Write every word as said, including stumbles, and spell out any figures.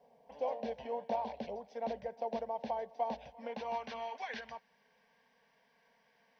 Talk the future, youths in the ghetto, what am I fight for? Me don't know why them a